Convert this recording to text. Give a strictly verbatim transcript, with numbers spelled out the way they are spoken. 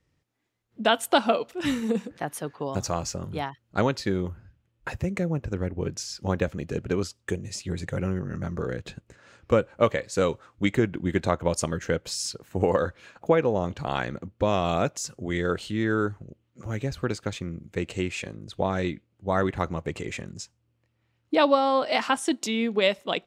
That's the hope. That's so cool. That's awesome. Yeah. I went to, I think I went to the Redwoods. Well, I definitely did, but it was goodness years ago. I don't even remember it. But okay, so we could we could talk about summer trips for quite a long time, but we're here. Well, I guess we're discussing vacations. Why why are we talking about vacations? Yeah, well, it has to do with like